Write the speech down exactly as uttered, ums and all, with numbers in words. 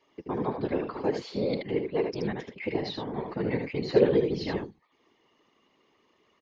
Dépendant de la Croatie, les plaques d'immatriculation n'ont connu qu'une seule révision.